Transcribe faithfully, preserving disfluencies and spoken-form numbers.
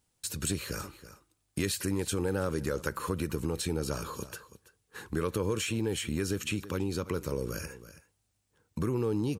Z břicha. Jestli něco nenáviděl, tak chodit v noci na záchod. Bylo to horší než jezevčík paní Zapletalové. Bruno nikdy